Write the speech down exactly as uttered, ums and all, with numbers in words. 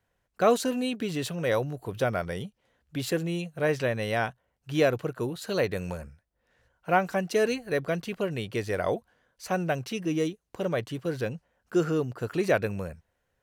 गावसोरनि बिजिरसंनायाव मुखुब जानानै, बिसोरनि रायज्लायनाया गियारफोरखौ सोलायदोंमोन, रांखान्थियारि रेबगान्थिफोरनि गेजेराव सानदांथि गैयै फोरमायथिफोरजों गोहोम खोख्लैजादोंमोन।